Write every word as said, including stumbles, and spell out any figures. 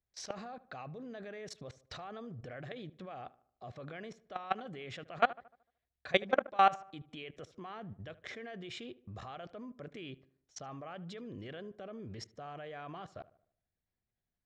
सः काबुल् नगरे स्वस्थानं दृढयित्वा अफगानिस्तानदेशतः खैबर् पास् इत्येतस्मात् दक्षिणदिशि भारतं प्रति साम्राज्यं निरन्तरं विस्तारयामास।